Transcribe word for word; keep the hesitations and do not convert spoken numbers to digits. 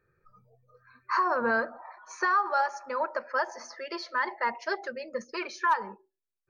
However, Saab was not the first Swedish manufacturer to win the Swedish Rally.